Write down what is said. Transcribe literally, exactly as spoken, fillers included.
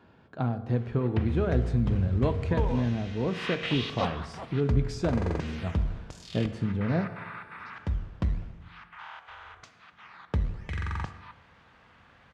아, 대표곡이죠. 엘튼 존의 로켓맨하고 Sacrifice. 이걸 믹스한 곡입니다. 엘튼 존의